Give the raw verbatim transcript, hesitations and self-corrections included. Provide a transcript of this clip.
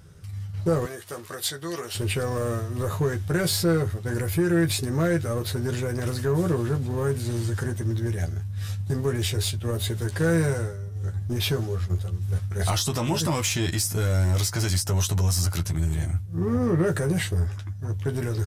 Да, у них там процедура. Сначала заходит пресса, фотографирует, снимает, а вот содержание разговора уже бывает за закрытыми дверями. Тем более сейчас ситуация такая, не все можно там. Да, а что-то можно вообще из, э, рассказать из того, что было за закрытыми дверями? Ну, да, конечно. В определенных